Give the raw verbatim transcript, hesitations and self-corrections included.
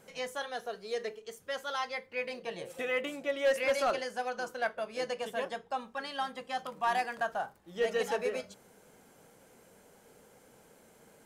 Acer में sir जी ये देखिए स्पेशल आ गया ट्रेडिंग के लिए, ट्रेडिंग के लिए ट्रेडिंग के लिए जबरदस्त लैपटॉप। ये देखिए सर जब कंपनी लॉन्च किया तो बारह घंटा था, ये जैसे अभी भी